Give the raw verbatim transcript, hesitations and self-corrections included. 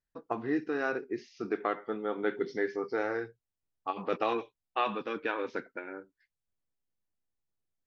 अभी तो यार इस डिपार्टमेंट में हमने कुछ नहीं सोचा है। आप बताओ। आप बताओ क्या हो सकता है।